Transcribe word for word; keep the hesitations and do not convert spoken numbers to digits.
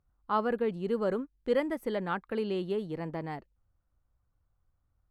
அவர்கள் இருவரும் பிறந்த சில நாட்களிலேயே இறந்தனர்.